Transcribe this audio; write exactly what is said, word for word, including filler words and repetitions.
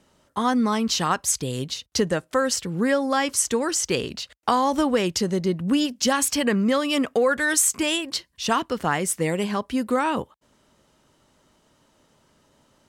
online shop stage to the first real-life store stage, all the way to the did we just hit a million orders stage. Shopify's there to help you grow.